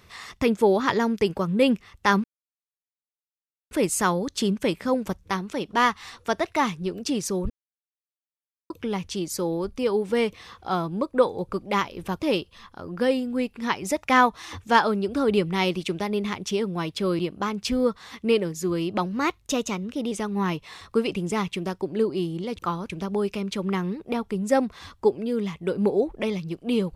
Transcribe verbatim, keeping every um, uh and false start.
Thành phố Hạ Long, tỉnh Quảng Ninh tám phẩy sáu, chín phẩy không và tám phẩy ba, và tất cả những chỉ số là chỉ số tia u vê ở mức độ cực đại và có thể gây nguy hại rất cao. Và ở những thời điểm này thì chúng ta nên hạn chế ở ngoài trời, điểm ban trưa nên ở dưới bóng mát che chắn khi đi ra ngoài. Quý vị thính giả, chúng ta cũng lưu ý là có chúng ta bôi kem chống nắng, đeo kính râm cũng như là đội mũ. Đây là những điều